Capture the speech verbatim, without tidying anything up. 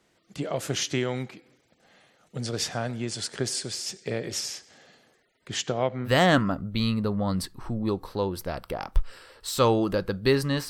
die Auferstehung unseres Herrn Jesus Christus. Er ist gestorben. Them being the ones who will close that gap, so that the business